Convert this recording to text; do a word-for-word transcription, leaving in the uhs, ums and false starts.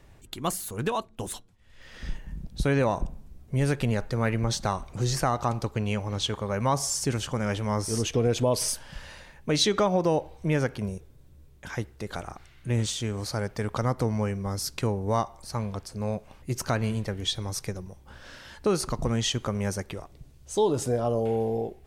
いきます。それではどうぞ。それでは宮崎にやってまいりました藤沢監督にお話を伺います。よろしくお願いします。よろしくお願いします。まあ、いっしゅうかんほど宮崎に入ってから練習をされてるかなと思います。今日はさんがつのいつかにインタビューしてますけども、どうですかこのいっしゅうかん宮崎は。そうですね、あの